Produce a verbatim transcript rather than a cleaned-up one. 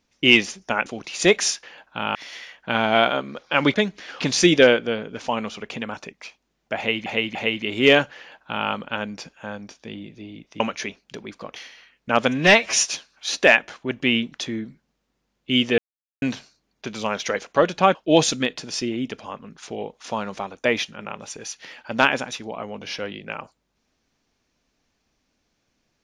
is that forty-six. Uh, um, and we can see the, the, the final sort of kinematic behavior, behavior here um, and, and the, the, the geometry that we've got. Now, the next step would be to either send the design straight for prototype or submit to the C A E department for final validation analysis. And that is actually what I want to show you now.